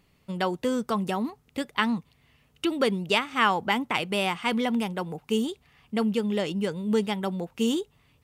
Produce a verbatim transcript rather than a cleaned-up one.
đầu tư con giống, thức ăn. Trung bình giá hào bán tại bè hai mươi lăm nghìn đồng một ký, nông dân lợi nhuận mười nghìn đồng một ký.